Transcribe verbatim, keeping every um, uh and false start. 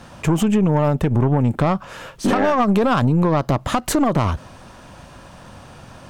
조수진 의원한테 물어보니까 상하 관계는 아닌 것 같다. 파트너다.